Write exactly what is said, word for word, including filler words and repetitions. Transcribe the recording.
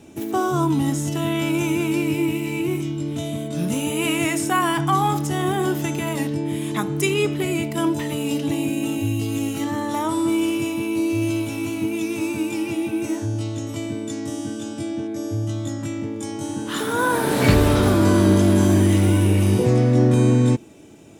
For mystery, this I often forget, how deeply, completely you love me.